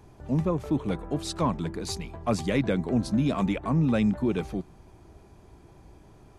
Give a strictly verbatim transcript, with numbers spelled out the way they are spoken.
onwelvoeglik of skadelik is nie. As jy dink ons nie aan die aanlyn kode vol